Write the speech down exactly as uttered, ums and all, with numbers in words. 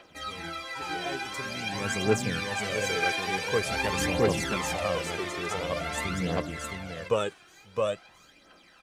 As a listener, as a listener, like, of course, you kind of, of course, you kind of saw how it there. But, but.